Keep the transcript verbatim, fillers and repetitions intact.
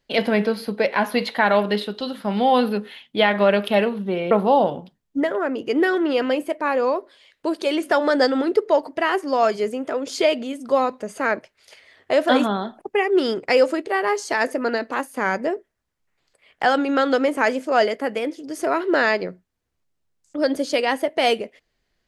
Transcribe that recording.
Eu também tô super. A Sweet Carol deixou tudo famoso e agora eu quero ver. Provou? Não, amiga, não, minha mãe separou porque eles estão mandando muito pouco para as lojas, então chega e esgota, sabe? Aí eu falei, Aham. "Esgota pra mim." Aí eu fui para Araxá semana passada, ela me mandou mensagem e falou: "Olha, tá dentro do seu armário. Quando você chegar, você pega."